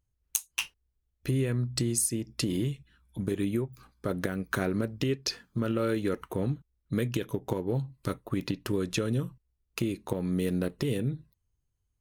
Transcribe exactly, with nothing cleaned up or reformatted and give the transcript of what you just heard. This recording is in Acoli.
P M T C T obedo yup pa gang kal madit maloyo yotkom me giko kobo pa kwidi two jonyo ki i kom min latin